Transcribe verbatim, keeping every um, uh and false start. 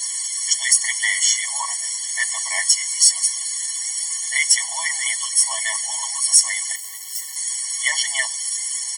что истребляющие вороны – это братья и сестры. Эти воины идут, сломя голову за своим. Я же не...